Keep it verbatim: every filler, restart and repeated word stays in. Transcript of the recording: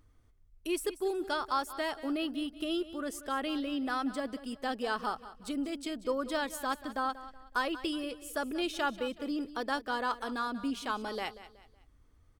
इस भूमका आस्तै उ'नें गी केईं पुरस्कारें लेई नामजद्द कीता गेआ हा, जिं'दे च दो ज्हार सत्त दा आईटीए सभनें शा बेहतरीन अदाकारा अनाम बी शामल ऐ।